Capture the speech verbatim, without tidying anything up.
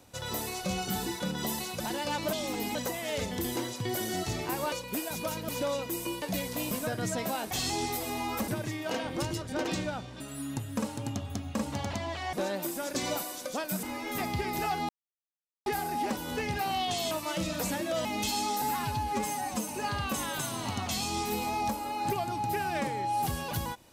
Para la promoción. Aguas y las manos son. No sé cuál. Arriba, las manos arriba. Manos arriba. A los tequilos de Argentina. Toma ahí un saludo.